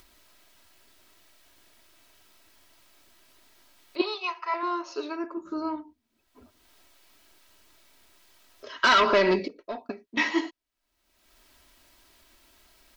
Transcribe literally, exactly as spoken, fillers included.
Ih, caraças, grande confusão. Ah, ok, muito tipo, ok.